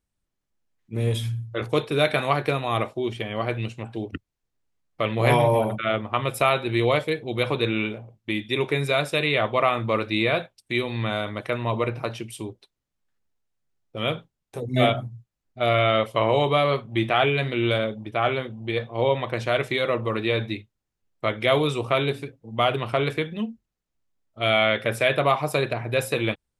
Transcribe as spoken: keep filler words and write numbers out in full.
ماشي. الخط ده كان واحد كده ما اعرفوش، يعني واحد مش مشهور. اه فالمهم اه. آه، محمد سعد بيوافق وبياخد ال... بيديله كنز اثري عباره عن برديات فيهم آه، مكان مقبره حتشبسوت. تمام. تمام. آه، فهو بقى بيتعلم ال... بيتعلم بي... هو ما كانش عارف يقرا البرديات دي. فاتجوز وخلف، وبعد ما خلف ابنه آه، كان ساعتها بقى حصلت احداث